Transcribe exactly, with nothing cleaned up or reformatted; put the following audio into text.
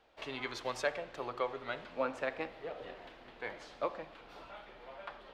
Can you give us one second to look over the menu? One second? Yep. Yeah. Thanks. Okay.